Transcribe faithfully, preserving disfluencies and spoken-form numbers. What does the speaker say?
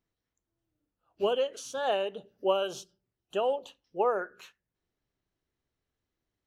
What it said was, don't work